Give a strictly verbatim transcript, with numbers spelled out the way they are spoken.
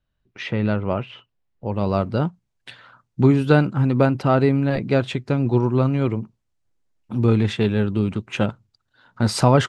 şeyler var oralarda. Bu yüzden hani ben tarihimle gerçekten gururlanıyorum böyle şeyleri duydukça. Hani savaş